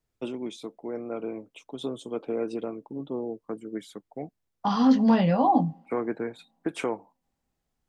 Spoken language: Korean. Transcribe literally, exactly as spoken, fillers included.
가지고 있었고, 옛날에 축구 선수가 돼야지라는 꿈도 가지고 있었고, 아, 정말요? 좋아하기도 했어. 그쵸?